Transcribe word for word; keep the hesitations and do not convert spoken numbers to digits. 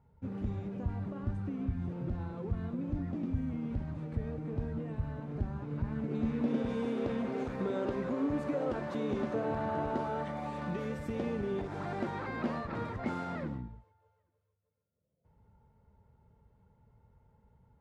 Kita pasti bawa mimpi ke kenyataan ini, menembus gelap cita di sini.